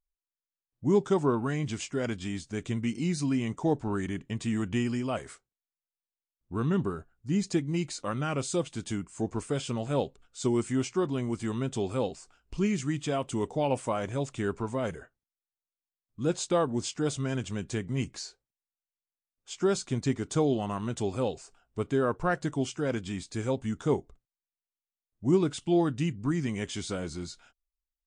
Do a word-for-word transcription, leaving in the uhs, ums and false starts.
We'll cover a range of strategies that can be easily incorporated into your daily life. Remember, these techniques are not a substitute for professional help, so if you're struggling with your mental health, please reach out to a qualified healthcare provider. Let's start with stress management techniques. Stress can take a toll on our mental health, but there are practical strategies to help you cope. We'll explore deep breathing exercises,